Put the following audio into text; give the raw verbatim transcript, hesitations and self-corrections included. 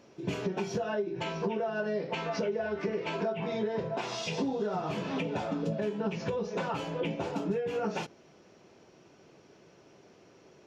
che ti sai curare, sai anche capire, cura è nascosta nella